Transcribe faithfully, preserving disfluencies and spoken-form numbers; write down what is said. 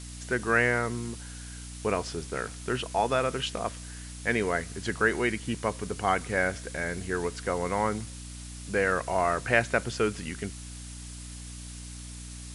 Instagram. What else is there? There's all that other stuff. Anyway, it's a great way to keep up with the podcast and hear what's going on. There are past episodes that you can